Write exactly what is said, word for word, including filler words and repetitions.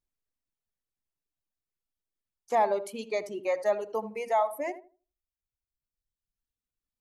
चलो ठीक है ठीक है, चलो तुम भी जाओ फिर।